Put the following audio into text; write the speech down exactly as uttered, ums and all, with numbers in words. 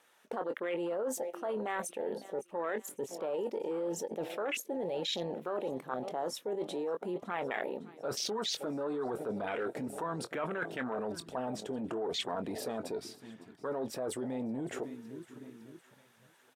Public Radio's Clay Masters reports the state is the first in the nation voting contest for the G O P primary. A source familiar with the matter confirms Governor Kim Reynolds plans to endorse Ron DeSantis. Reynolds has remained neutral.